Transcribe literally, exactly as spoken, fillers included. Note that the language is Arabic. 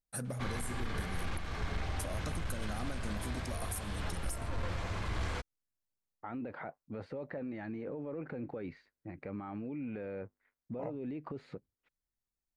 بحب احمد عز جدا يعني، فاعتقد كان العمل كان المفروض يطلع احسن من كده صح. عندك حق، بس هو كان يعني اوفرول كان كويس، يعني كان معمول آه، برضه ليه قصة.